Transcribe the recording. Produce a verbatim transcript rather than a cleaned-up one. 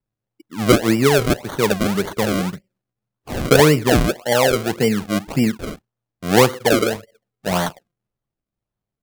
that we really have to sort of understand. For example, all of the things we keep work better, wow.